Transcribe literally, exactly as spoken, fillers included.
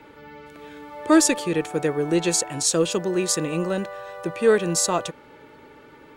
Persecuted for their religious and social beliefs in England, the Puritans sought to